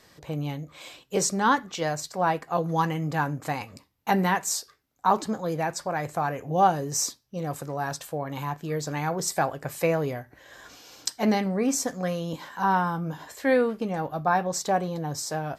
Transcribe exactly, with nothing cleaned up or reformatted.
opinion is not just like a one and done thing. And that's ultimately, that's what I thought it was, you know, for the last four and a half years. And I always felt like a failure. And then recently, um, through, you know, a Bible study and a,